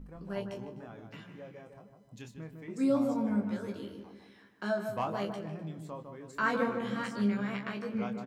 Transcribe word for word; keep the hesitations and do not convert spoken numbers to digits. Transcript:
like real vulnerability of like I don't have, you know, I, I didn't